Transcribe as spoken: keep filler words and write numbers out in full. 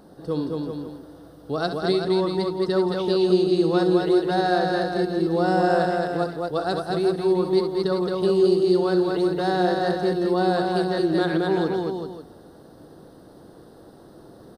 وأفردوا بالتوحيد والعبادة الواحد وأفردوا بالتوحيد والعبادة الواحد المعبود